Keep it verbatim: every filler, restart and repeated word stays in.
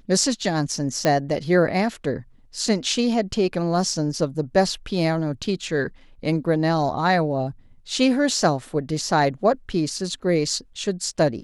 Missus Johnson said that hereafter, since she had taken lessons of the best piano teacher in Grinnell, Iowa, she herself would decide what pieces Grace should study.